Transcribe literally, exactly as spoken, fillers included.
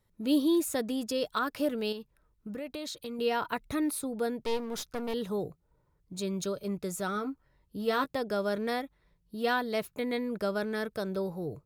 वीहीं सदी जे आख़िर में, ब्रिटिश इंडिया अठनि सूबनि ते मुश्तमिल हो, जिनि जो इंतिज़ामु या त गवर्नर या लेफ्टिनेंट गवर्नर कंदो हो।